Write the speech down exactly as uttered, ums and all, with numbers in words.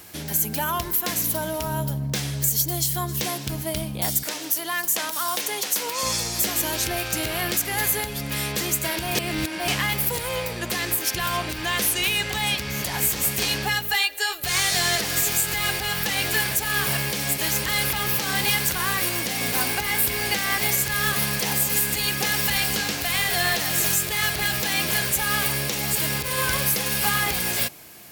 Hast den Glauben fast verloren, hast dich nicht vom Fleck bewegt. Jetzt kommt sie langsam auf dich zu. Das Wasser schlägt dir ins Gesicht. Siehst dein Leben wie ein Film. Du kannst nicht glauben, dass sie bricht. Das ist die perfekte Welle, das ist der perfekte Tag. Lass dich einfach von ihr tragen, denk am besten gar nicht nach. Das ist die perfekte Welle, das ist der perfekte Tag. Es gibt nur eins zu weit.